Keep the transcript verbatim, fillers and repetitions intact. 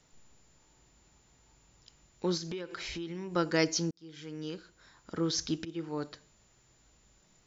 узбек фильм богатенький жених русский перевод